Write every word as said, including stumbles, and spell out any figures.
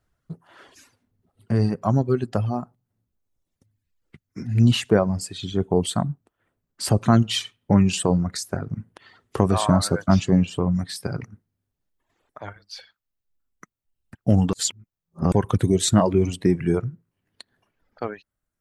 Eee, ama böyle daha niş bir alan seçecek olsam satranç oyuncusu olmak isterdim. Profesyonel A, evet. satranç oyuncusu olmak isterdim. Evet. Onu da spor kategorisine alıyoruz diye biliyorum. Tabii.